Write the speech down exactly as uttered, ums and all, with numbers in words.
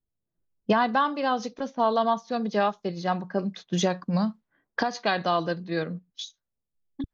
Yani ben birazcık da sallamasyon bir cevap vereceğim. Bakalım tutacak mı? Kaçkar Dağları diyorum.